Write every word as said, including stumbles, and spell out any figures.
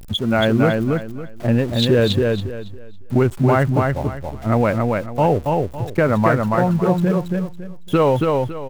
And I looked, and, I looked, and it and said, it said with, with microphone. microphone. And I went, and I went, oh, oh, it's got a microphone built in. So, so,